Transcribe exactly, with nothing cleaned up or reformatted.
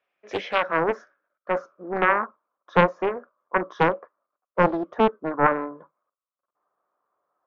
sich heraus, dass Ina, Jessie und Jack Ellie töten wollen.